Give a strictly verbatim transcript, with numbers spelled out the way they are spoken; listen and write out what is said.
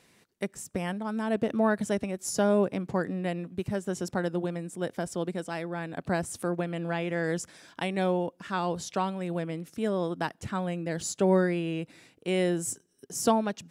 expand on that a bit more, because I think it's so important, and because this is part of the Women's Lit Festival, because I run a press for women writers, I know how strongly women feel that telling their story is so much